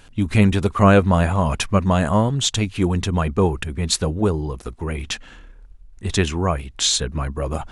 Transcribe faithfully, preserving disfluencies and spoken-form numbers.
You came to the cry of my heart, but my arms take you into my boat against the will of the great." "It is right," said my brother.